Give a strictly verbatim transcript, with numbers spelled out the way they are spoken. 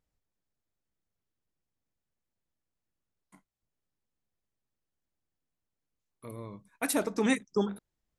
ओह, अच्छा, तो तुम्हें तुम